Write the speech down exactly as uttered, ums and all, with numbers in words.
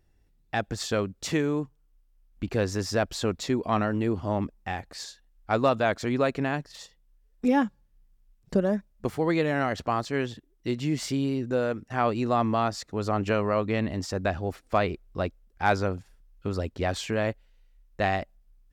episode two, because this is episode two on our new home, X. I love X. Are you liking X? Yeah. Today. Before we get into our sponsors, did you see the how Elon Musk was on Joe Rogan and said that whole fight, like as of, it was like yesterday, that